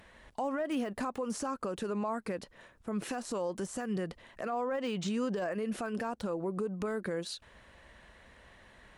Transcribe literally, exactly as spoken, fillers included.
Already had Caponsacco to the market, from Fesol descended, and already Giuda and Infangato were good burghers.